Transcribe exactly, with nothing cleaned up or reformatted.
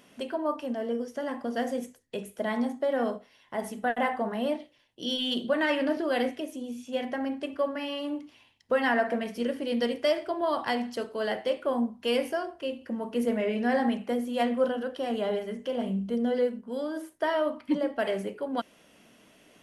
de como que no le gustan las cosas ex- extrañas, pero así para comer. Y bueno, hay unos lugares que sí ciertamente comen, bueno, a lo que me estoy refiriendo ahorita es como al chocolate con queso, que como que se me vino a la mente así algo raro que hay a veces que la gente no le gusta o que le parece como